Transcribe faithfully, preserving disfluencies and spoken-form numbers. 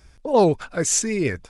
Oh, I see it.